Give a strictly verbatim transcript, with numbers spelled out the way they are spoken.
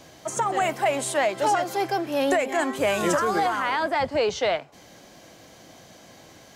尚未退税，就是退完税更便宜，对，更便宜，退完税还要再退税。